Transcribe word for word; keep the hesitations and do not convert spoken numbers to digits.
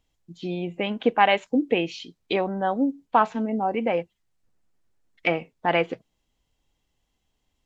Dizem que parece com peixe. Eu não faço a menor ideia. É, parece.